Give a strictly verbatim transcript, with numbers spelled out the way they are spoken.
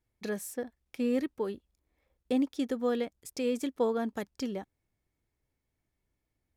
Dress കീറിപ്പോയി. എനിക്ക് ഇതുപോലെ സ്റ്റേജിൽ പോകാൻ പറ്റില്ല.